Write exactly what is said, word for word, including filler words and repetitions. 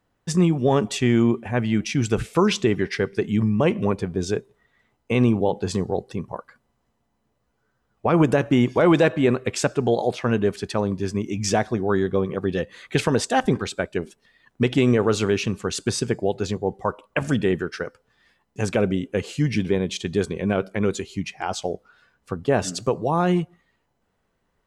Disney want to have you choose the first day of your trip that you might want to visit any Walt Disney World theme park. Why would that be? Why would that be an acceptable alternative to telling Disney exactly where you're going every day? Because from a staffing perspective, making a reservation for a specific Walt Disney World park every day of your trip has got to be a huge advantage to Disney. And now I know it's a huge hassle for guests, mm-hmm. but why?